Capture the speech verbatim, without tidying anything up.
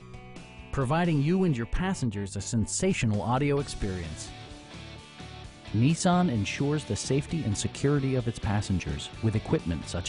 providing you and your passengers a sensational audio experience. Nissan ensures the safety and security of its passengers with equipment such